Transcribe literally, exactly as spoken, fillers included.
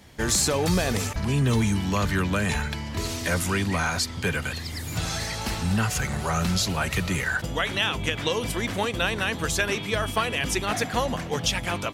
There's so many. We know you love your land, every last bit of it. Nothing runs like a Deere. Right now, get low three point nine nine percent A P R financing on Tacoma or check out the